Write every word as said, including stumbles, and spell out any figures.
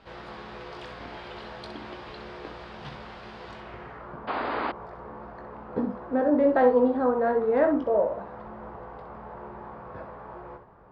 Meron din tayong inihaw na liempo.